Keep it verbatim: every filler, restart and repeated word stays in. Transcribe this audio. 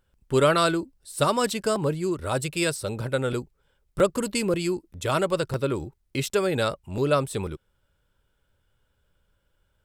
పురాణాలు, సామాజిక మరియు రాజకీయ సంఘటనలు, ప్రకృతి మరియు జానపద కథలు ఇష్టమైన మూలాంశములు.